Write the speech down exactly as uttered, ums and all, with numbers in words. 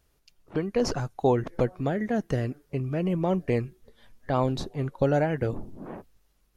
Winters are cold but milder than in many mountain towns in Colorado.